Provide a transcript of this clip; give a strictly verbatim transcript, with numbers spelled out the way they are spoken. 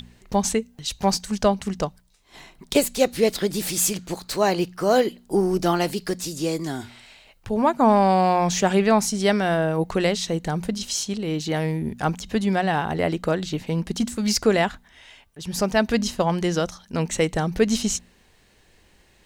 penser. Je pense tout le temps, tout le temps. Qu'est-ce qui a pu être difficile pour toi à l'école ou dans la vie quotidienne ? Pour moi, quand je suis arrivée en sixième euh, au collège, ça a été un peu difficile et j'ai eu un petit peu du mal à aller à l'école. J'ai fait une petite phobie scolaire. Je me sentais un peu différente des autres, donc ça a été un peu difficile.